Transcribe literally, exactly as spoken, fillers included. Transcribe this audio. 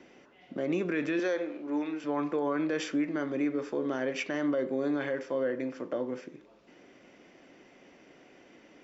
Many bridges and grooms want to earn their sweet memory before marriage time by going ahead for wedding photography.